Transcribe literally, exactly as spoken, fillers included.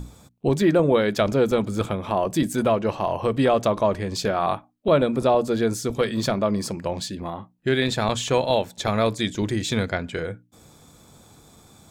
我自己认为讲这个真的不是很好，自己知道就好，何必要昭告天下？外人不知道这件事会影响到你什么东西吗？有点想要 show off 强调自己主体性的感觉。